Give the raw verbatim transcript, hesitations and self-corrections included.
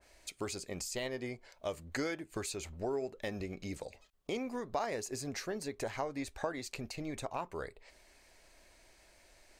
versus insanity, of good versus world-ending evil. In-group bias is intrinsic to how these parties continue to operate.